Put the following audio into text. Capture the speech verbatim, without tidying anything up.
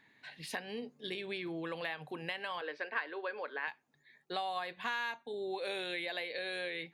ฉันรีวิวโรงแรมคุณแน่นอนเลยฉันถ่ายรูปไว้หมดแล้วรอยผ้าปูเอ่ยอะไรเอ่ย